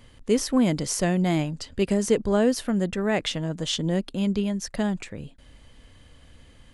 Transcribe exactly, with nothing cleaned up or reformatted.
This wind is so named because it blows from the direction of the Chinook Indians' country.